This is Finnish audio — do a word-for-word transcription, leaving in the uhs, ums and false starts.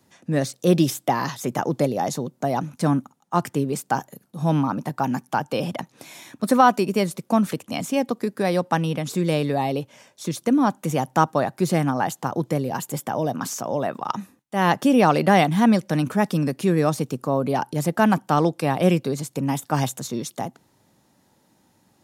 myös edistää sitä uteliaisuutta ja se on aktiivista hommaa, mitä kannattaa tehdä. Mutta se vaatii tietysti konfliktien sietokykyä, jopa niiden syleilyä, eli systemaattisia tapoja kyseenalaistaa uteliaasti sitä olemassa olevaa. Tämä kirja oli Diane Hamiltonin Cracking the Curiosity Code ja se kannattaa lukea erityisesti näistä kahdesta syystä.